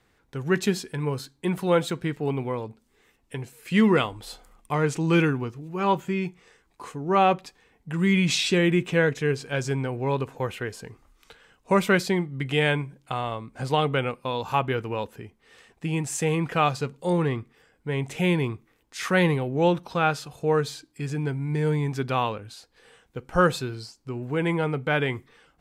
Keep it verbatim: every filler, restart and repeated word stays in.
the richest and most influential people in the world, and few realms are as littered with wealthy, corrupt, greedy, shady characters as in the world of horse racing. Horse racing began, um, has long been a, a hobby of the wealthy. The insane cost of owning, maintaining, training a world-class horse is in the millions of dollars. The purses, the winning on the betting,